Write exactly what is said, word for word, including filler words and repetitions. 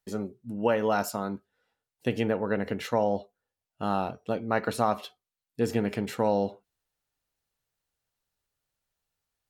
and way less on thinking that we're going to control, uh, like Microsoft is going to control